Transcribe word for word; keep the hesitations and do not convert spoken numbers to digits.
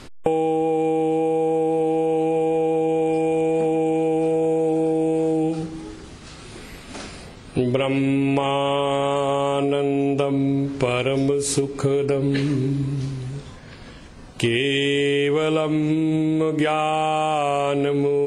ब्रह्मानंदं परम सुखदं केवलं ज्ञानमु